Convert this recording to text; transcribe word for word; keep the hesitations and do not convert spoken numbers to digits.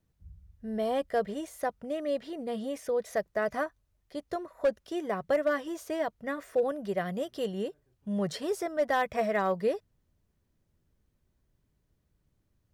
मैं कभी सपने में भी नहीं सोच सकता था कि तुम खुद की लापरवाही से अपना फोन गिराने के लिए मुझे जिम्मेदार ठहराओगे।